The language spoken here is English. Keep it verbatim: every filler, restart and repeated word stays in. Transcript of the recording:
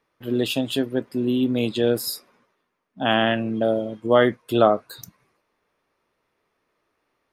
relationship with Lee Majors and uh, Dwight Clark.